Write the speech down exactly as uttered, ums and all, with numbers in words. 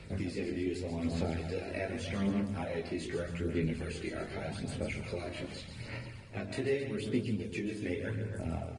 These interviews alongside uh, Adam Strong, I I T's Director of University Archives and Special Collections. Uh, today we're speaking with Judith Mayer, uh,